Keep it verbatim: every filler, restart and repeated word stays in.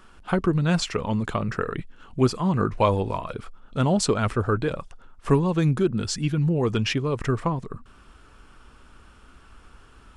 Hypermnestra, on the contrary, was honored while alive, and also after her death, for loving goodness even more than she loved her father.